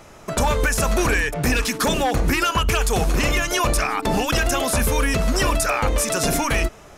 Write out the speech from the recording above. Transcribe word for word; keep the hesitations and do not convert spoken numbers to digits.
Toa pesa bure bila kikomo, bila makato. Piga nyota moja tano sifuri nyota sita sifuri